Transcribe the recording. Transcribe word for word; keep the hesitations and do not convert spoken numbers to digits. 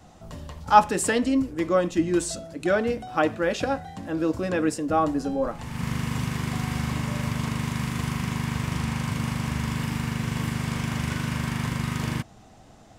After sanding, we're going to use a gurney, high pressure, and we'll clean everything down with the water.